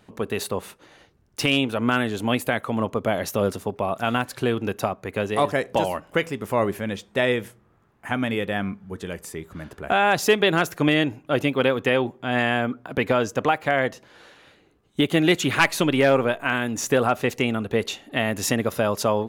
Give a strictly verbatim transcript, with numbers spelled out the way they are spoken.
with this stuff, teams or managers might start coming up with better styles of football, and that's clouding the top because it's okay, boring. Just quickly before we finish, Dave, how many of them would you like to see come into play? Uh, sin bin has to come in, I think, without a doubt, um, because the black card, you can literally hack somebody out of it and still have fifteen on the pitch and uh, the cynical foul. So